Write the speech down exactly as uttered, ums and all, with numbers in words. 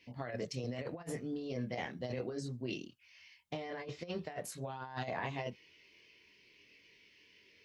part of the team, that it wasn't me and them, that it was we. And I think that's why I had